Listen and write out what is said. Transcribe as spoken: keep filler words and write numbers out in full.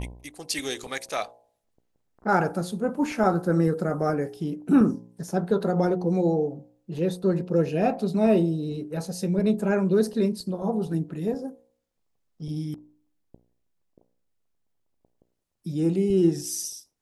E, e contigo aí, como é que tá? Cara, tá super puxado também o trabalho aqui. Você sabe que eu trabalho como gestor de projetos, né? E essa semana entraram dois clientes novos na empresa e, e eles